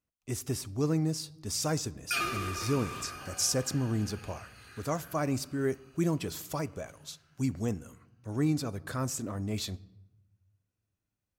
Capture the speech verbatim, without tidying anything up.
It's this willingness, decisiveness, and resilience that sets Marines apart. With our fighting spirit, we don't just fight battles, we win them. Marines are the constant our nation